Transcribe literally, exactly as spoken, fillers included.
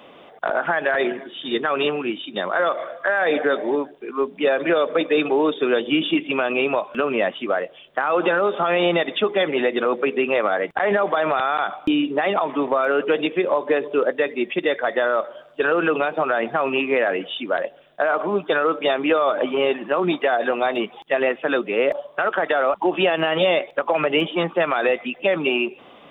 အဟန့်တားရှိတယ်နောက်နှင်းမှုတွေရှိနေပါအဲ့တော့အဲ့ဒါတွေအတွက်ကိုပြန်ပြီးတော့ပိတ်သိမ်းဖို့ဆိုတော့ရေရှည်စီမံကိန်းပေါ့လုပ်နေရရှိပါတယ်ဒါကိုကျွန်တော်တို့ဆောင်ရွက်ရင်းနဲ့တချို့ကဲ့နေလဲကျွန်တော်တို့ပိတ်သိမ်းခဲ့ပါတယ်အဲ့နောက်ပိုင်းမှာဒီ nine October တို့twenty-fifth August တို့ attack တွေဖြစ်တဲ့ခါကျတော့ကျွန်တော်တို့လုပ်ငန်းဆောင်တာတွေနှောင့်နှေးခဲ့တာတွေရှိပါတယ်အဲ့တော့အခုကျွန်တော်တို့ပြန်ပြီးတော့အရင်လုံးနေကြလုပ်ငန်းတွေပြန်လဲဆက်လုပ်တယ်နောက်တစ်ခါကျတော့ကိုဖီအာနန်ရဲ့ recommendation ဆက်မှာလဲဒီ camp တွေ